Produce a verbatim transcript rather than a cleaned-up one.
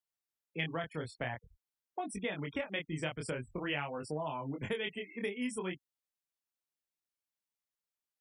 in retrospect. Once again, we can't make these episodes three hours long. They could they easily